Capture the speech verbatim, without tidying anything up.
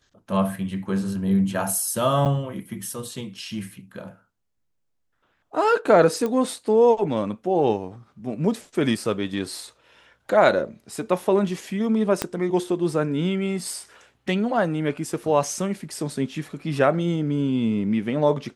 Eu tô a fim de coisas meio de ação e ficção científica. Ah, cara, você gostou, mano. Pô, mu- muito feliz de saber disso. Cara, você tá falando de filme, mas você também gostou dos animes. Tem um anime aqui, você falou ação e ficção científica, que já me, me, me vem logo de